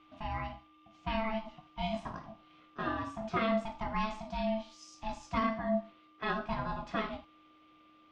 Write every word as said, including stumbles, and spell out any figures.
very, very easily. Uh, sometimes if the residue is stubborn, I'll get a little tiny